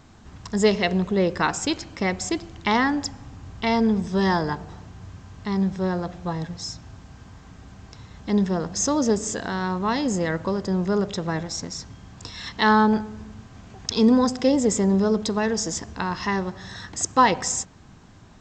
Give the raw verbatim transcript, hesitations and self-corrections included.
They have nucleic acid, capsid, and envelope. Envelope virus. Envelope. So that's uh, why they are called enveloped viruses. Um, in most cases, enveloped viruses uh, have spikes